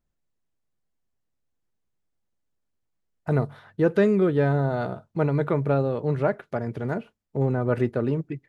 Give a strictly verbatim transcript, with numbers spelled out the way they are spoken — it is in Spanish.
Ah, no, yo tengo ya, bueno, me he comprado un rack para entrenar, una barrita olímpica.